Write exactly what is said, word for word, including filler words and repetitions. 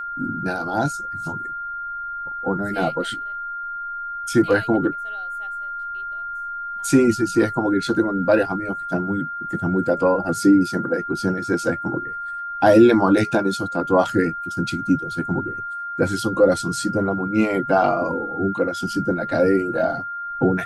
nada más, es como que- o no hay nada. Sí, Pues, como yo- que sí, sí, pues es hay como que, gente que solo se hace chiquitos, nada sí, más. sí, sí, es como que yo tengo varios amigos que están muy, que están muy tatuados así, y siempre la discusión es esa, es como que a él le molestan esos tatuajes que son chiquititos, es como que te haces un corazoncito en la muñeca, o un corazoncito en la cadera, o una